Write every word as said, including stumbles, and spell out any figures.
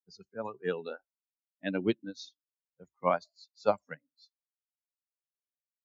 as a fellow elder and a witness of Christ's sufferings.